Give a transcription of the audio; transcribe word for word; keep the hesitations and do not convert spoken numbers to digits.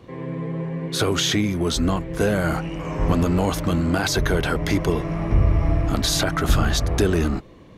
So she was not there when the Northmen massacred her people and sacrificed Dilian.